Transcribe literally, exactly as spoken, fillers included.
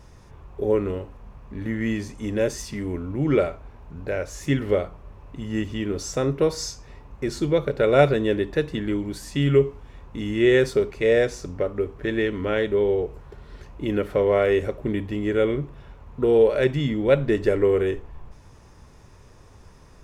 ono Luiz Inacio Lula da Silva yehino Santos e subaka talata nyande tati lewru silo yeso kes baddo Pele maydo ina fawaye hakkunde dingiral do adi wadde jalore